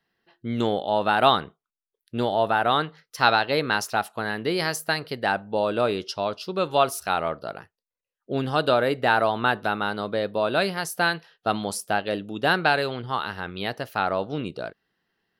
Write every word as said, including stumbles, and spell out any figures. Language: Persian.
نوآوران. نوآوران طبقه مصرف کننده‌ای هستند که در بالای چارچوب والس قرار دارند. اونها دارای درآمد و منابع بالایی هستند و مستقل بودن برای اونها اهمیت فراوانی داره.